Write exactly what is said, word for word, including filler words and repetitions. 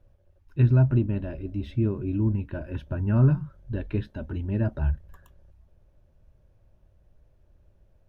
És la primera edició i l'única espanyola d'aquesta primera part.